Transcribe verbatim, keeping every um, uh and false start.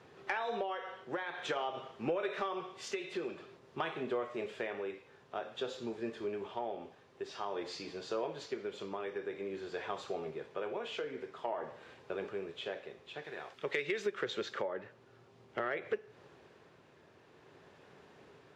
Al-Mart rap job. More to come. Stay tuned. Mike and Dorothy and family uh, just moved into a new home this holiday season, so I'm just giving them some money that they can use as a housewarming gift. But I want to show you the card that I'm putting the check in. Check it out. Okay, here's the Christmas card. All right, but